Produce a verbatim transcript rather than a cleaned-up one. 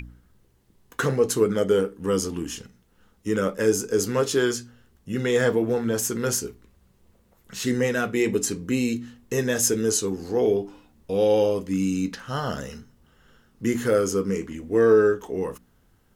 come up to another resolution. You know, as as much as you may have a woman that's submissive, she may not be able to be in that submissive role all the time because of maybe work or